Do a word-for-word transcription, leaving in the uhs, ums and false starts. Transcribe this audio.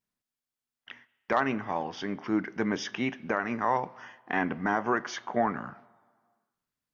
Dining halls include the Mesquite Dining Hall and Mavericks Corner.